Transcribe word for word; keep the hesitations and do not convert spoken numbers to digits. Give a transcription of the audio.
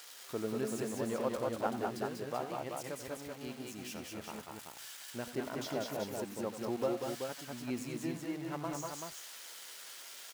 Kolumnistin Ronja Ottmar landete bei die Hetzkampagne gegen Sisha Sharara. Nach dem Anschlag vom siebten Oktober hatte die Jesiden den Hamas